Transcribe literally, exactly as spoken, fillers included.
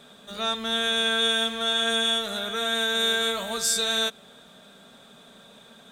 غم مهر حسین